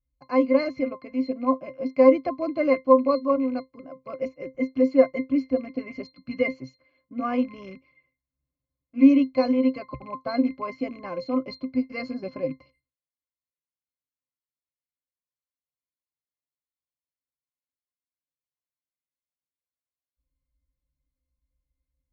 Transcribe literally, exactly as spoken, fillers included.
Hay gracia lo que dice, no, eh, es que ahorita ponte leer, pon Bad Bunny una, una, es, es, explícitamente dice estupideces, no hay ni lírica, lírica como tal, ni poesía ni nada, son estupideces de frente.